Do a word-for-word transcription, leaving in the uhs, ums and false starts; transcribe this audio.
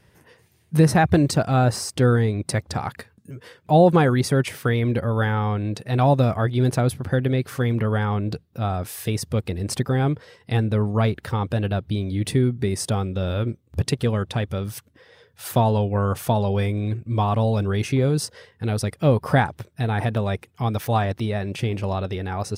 This happened to us during TikTok. All of my research framed around, and all the arguments I was prepared to make framed around uh, Facebook and Instagram, and the right comp ended up being YouTube based on the particular type of follower following model and ratios. And I was like, oh crap. And I had to like on the fly at the end change a lot of the analysis